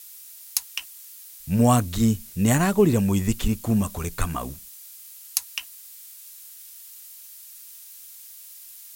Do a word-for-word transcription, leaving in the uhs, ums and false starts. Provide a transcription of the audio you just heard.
Mwangi nĩ aragũrire mũithikiri kuma kũrĩ Kamau.